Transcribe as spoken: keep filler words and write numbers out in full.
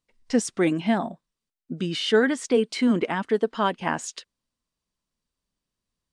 to Spring Hill. Be sure to stay tuned after the podcast